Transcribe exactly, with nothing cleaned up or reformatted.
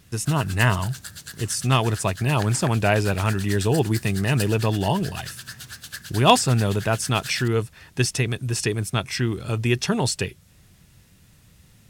It's not now. It's not what it's like now. When someone dies at one hundred years old, we think, man, they lived a long life. We also know that that's not true of this statement. This statement's not true of the eternal state.